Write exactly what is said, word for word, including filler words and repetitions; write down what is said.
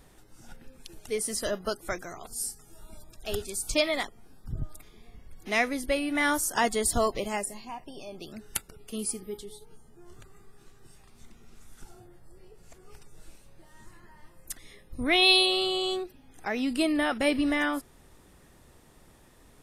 This is a book for girls, ages ten and up. Nervous baby mouse. I just hope it has a happy ending. Can you see the pictures? Ring! Are you getting up, baby mouse?